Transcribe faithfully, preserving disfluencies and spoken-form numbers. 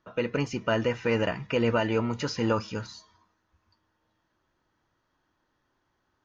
Papel principal de Fedra que le valió muchos elogios.